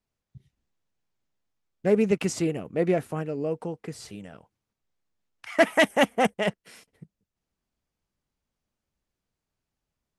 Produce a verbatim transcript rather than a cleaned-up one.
Maybe the casino. Maybe I find a local casino.